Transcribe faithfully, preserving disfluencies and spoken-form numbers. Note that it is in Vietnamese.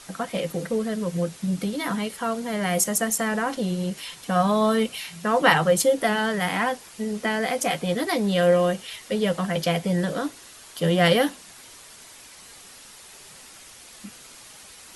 có thể phụ thu thêm một một tí nào hay không, hay là sao sao sao đó thì trời ơi, nó bảo vậy chứ ta đã ta đã trả tiền rất là nhiều rồi, bây giờ còn phải trả tiền nữa, kiểu vậy á.